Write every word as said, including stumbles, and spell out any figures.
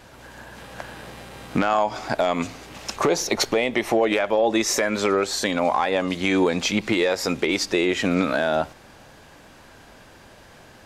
Now, um, Chris explained before, you have all these sensors, you know, I M U and G P S and base station. Uh,